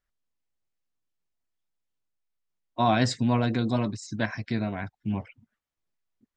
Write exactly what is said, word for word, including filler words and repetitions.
اه عايز في مرة اجي اجرب السباحة كده معاك في مرة.